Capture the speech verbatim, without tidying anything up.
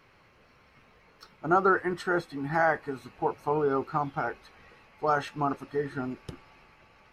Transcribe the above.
Another interesting hack is the Portfolio Compact Flash modification.